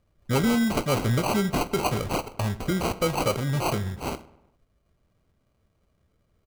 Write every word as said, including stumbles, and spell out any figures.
Williams has a mission specialist on two space shuttle missions.